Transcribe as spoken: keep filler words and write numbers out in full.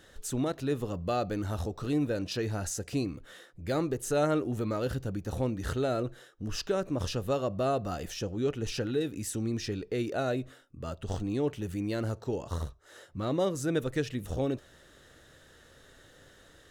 תשומת לב רבה בין החוקרים ואנשי העסקים, גם בצה"ל ובמערכת הביטחון בכלל, מושקעת מחשבה רבה באפשרויות לשלב יישומים של איי איי בתוכניות לבניין הכוח. מאמר זה מבקש לבחון את